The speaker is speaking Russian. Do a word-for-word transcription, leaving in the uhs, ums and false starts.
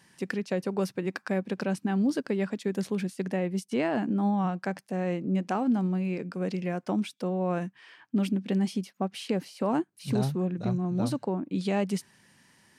и кричать: «О, Господи, какая прекрасная музыка, я хочу это слушать всегда и везде». Но как-то недавно мы говорили о том, что нужно приносить вообще все, всю да, свою любимую да, музыку. Да. И я действительно